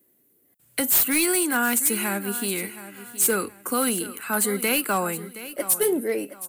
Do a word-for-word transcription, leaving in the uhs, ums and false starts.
It's really nice to have you here. So, Chloe, how's your day going? It's been great.